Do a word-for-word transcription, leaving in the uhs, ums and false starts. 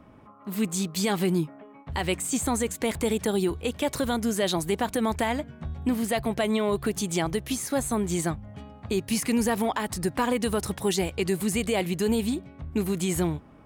vous dit bienvenue. Avec six cents experts territoriaux et quatre-vingt-douze agences départementales, nous vous accompagnons au quotidien depuis soixante-dix ans. Et puisque nous avons hâte de parler de votre projet et de vous aider à lui donner vie, nous vous disons